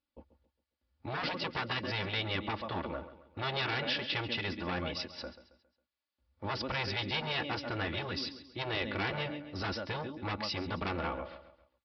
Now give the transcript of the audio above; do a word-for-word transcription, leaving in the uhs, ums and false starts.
Можете подать заявление повторно, но не раньше, чем через два месяца. Воспроизведение остановилось, и на экране застыл Максим Добронравов.